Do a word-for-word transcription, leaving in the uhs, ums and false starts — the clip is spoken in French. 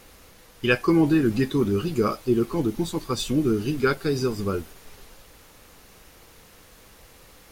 Il a commandé le ghetto de Riga et le camp de concentration de Riga-Kaiserswald.